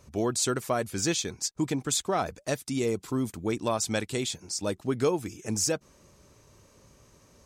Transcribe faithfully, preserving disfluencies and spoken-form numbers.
board-certified physicians who can prescribe F D A-approved weight loss medications like Wegovy and Zep.